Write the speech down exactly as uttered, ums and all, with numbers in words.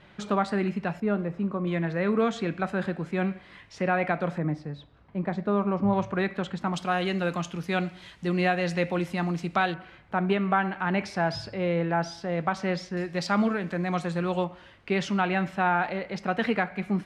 Puesto base de licitación de cinco millones de euros y el plazo de ejecución será de catorce meses. En casi todos los nuevos proyectos que estamos trayendo de construcción de unidades de policía municipal también van anexas eh, las eh, bases de SAMUR. Entendemos, desde luego, que es una alianza eh, estratégica que funciona.